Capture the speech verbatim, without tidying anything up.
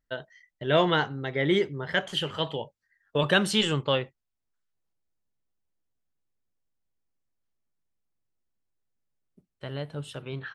اللي هو ما ما جالي ما خدتش الخطوه. هو كام سيزون طيب؟ تلاتة وسبعين